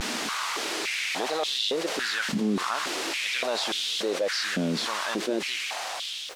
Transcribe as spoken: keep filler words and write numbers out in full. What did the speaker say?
Métallurgien de plusieurs programmes internationaux des vaccinations infantiles.